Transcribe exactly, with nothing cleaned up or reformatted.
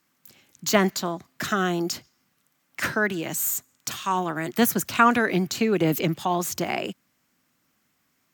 gentle, kind, courteous, tolerant. This was counterintuitive in Paul's day.